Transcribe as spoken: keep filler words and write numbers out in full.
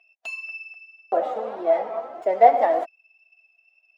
我书语言，简单讲一下。